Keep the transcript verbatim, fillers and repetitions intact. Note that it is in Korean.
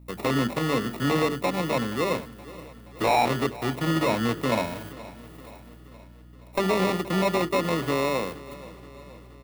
젊은 청년이 국민회를 떠난다는 게, 야, 근데 보통 일이 아니었구나. 한성선도 금마다 했다면서